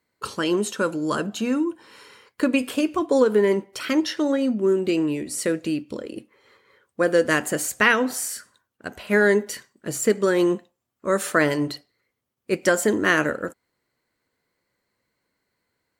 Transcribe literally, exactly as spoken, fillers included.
claims to have loved you could be capable of intentionally wounding you so deeply, whether that's a spouse, a parent, a sibling, or a friend. It doesn't matter.